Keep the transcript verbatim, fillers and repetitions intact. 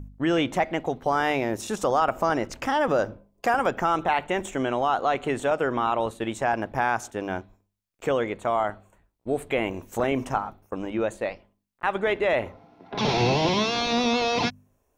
really technical playing, and it's just a lot of fun. It's kind of a kind of a compact instrument, a lot like his other models that he's had in the past in a killer guitar. Wolfgang Flametop from the U S A. Have a great day.